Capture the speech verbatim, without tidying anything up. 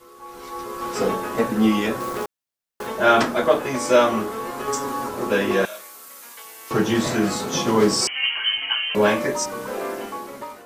So, Happy New Year. Um, I got these, um, the uh, Producer's Choice blankets.